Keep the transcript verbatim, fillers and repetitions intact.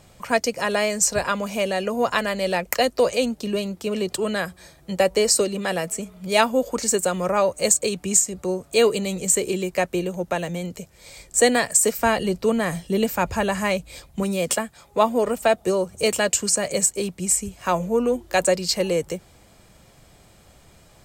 Democratic Alliance re amohela le ho ananela qeto e nkilweng ke letona Ntate Solly Malatsi ya ho kgutlisetsa morao S A B C Bill eo e neng e se e le ka pele ho Palamente. Sena se fa letona le lefapha la hae monyetla wa ho re fa bill e tla thusa S A B C haholo ka tsa ditjhelete.